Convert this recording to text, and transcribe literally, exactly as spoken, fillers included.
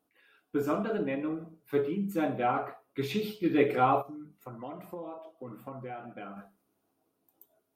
Besondere Nennung verdient sein Werk "Geschichte der Grafen von Montfort und von Werdenberg".